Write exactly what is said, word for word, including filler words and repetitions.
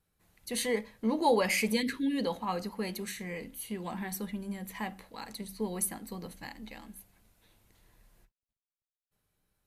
就是如果我时间充裕的话，我就会就是去网上搜寻那些菜谱啊，就是做我想做的饭这样子。